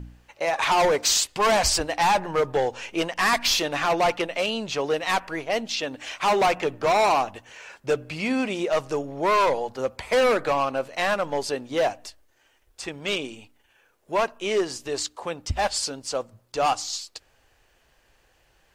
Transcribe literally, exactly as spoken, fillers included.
How express and admirable in action, how like an angel in apprehension, how like a god. The beauty of the world, the paragon of animals, and yet, to me, what is this quintessence of dust?